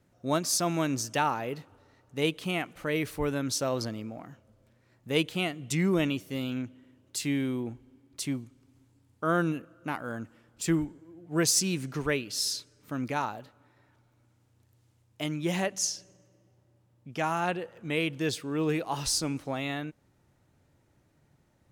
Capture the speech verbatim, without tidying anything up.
Once someone's died, they can't pray for themselves anymore. They can't do anything to, to earn, not earn, to receive grace from God. And yet, God made this really awesome plan.